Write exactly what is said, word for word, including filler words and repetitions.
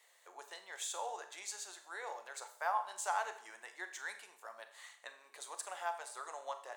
within your soul that Jesus is real and there's a fountain inside of you and that you're drinking from it. And because what's going to happen is they're going to want that